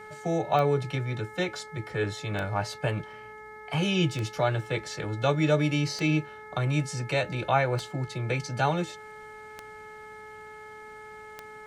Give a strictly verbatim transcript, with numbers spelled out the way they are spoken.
I thought I would give you the fix because, you know, I spent ages trying to fix it. It was W W D C. I needed to get the i O S fourteen beta download.